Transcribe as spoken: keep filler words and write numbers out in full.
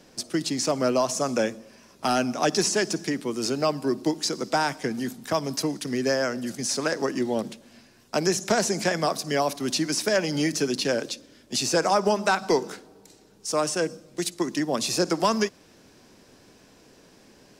I was preaching somewhere last Sunday, and I just said to people, there's a number of books at the back, and you can come and talk to me there, and you can select what you want. And this person came up to me afterwards. She was fairly new to the church, and she said, I want that book. So I said, which book do you want? She said, the one that